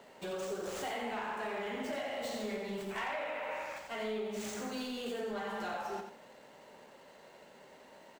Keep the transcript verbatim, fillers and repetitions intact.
So setting back down into it, pushing your knees out, and then you squeeze and lift up. So